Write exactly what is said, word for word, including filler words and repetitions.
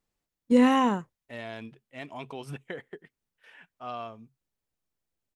Yeah. and and uncles there. um